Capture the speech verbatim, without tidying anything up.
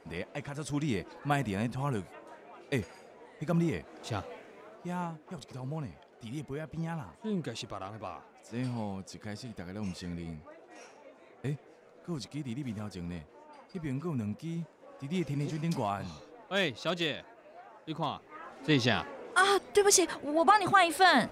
你爱较早处理的，卖伫安尼拖落。诶，迄咁你的？啥？呀，还有一条毛呢，伫你杯仔边仔啦。应该是别人的吧？这吼一开始大家拢唔承认。诶，佫有一支伫你面头前呢，迄边佫有两支伫你的甜甜圈顶管。喂，小姐，你看这一下。啊，对不起，我帮你换一份。